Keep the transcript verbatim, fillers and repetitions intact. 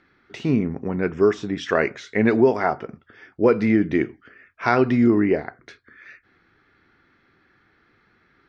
team when adversity strikes, and it will happen. What do you do? How do you react?